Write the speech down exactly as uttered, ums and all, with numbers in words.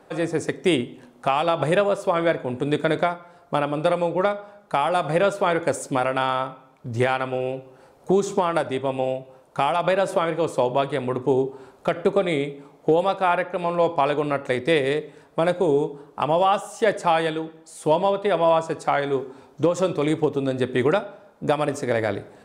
చేసే శక్తి కాళభైరవ స్వామి వారికి ఉంటుంది కనుక మనమందరము కూడా కాళభైరవ స్వామి యొక్క స్మరణ, ధ్యానము, కూష్మాండ దీపము, కాళభైరవ స్వామికి ఒక సౌభాగ్య ముడుపు కట్టుకొని హోమ కార్యక్రమంలో పాల్గొన్నట్లయితే మనకు అమావాస్య ఛాయలు, సోమవతి అమావాస్య ఛాయలు దోషం తొలగిపోతుందని చెప్పి కూడా గమనించగలగాలి.